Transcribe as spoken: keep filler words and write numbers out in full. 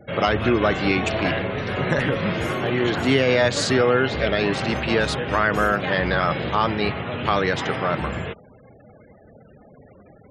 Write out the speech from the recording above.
But I do like the H P. I use D A S sealers, and I use D P S primer and uh, Omni polyester primer.